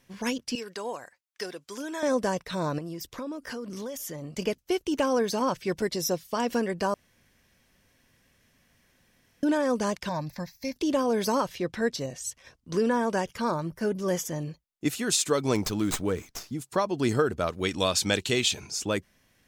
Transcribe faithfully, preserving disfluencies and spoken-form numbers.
right to your door. Go to Blue Nile dot com and use promo code LISTEN to get fifty dollars off your purchase of five hundred dollars. Blue Nile dot com for fifty dollars off your purchase. Blue Nile dot com, code LISTEN. If you're struggling to lose weight, you've probably heard about weight loss medications like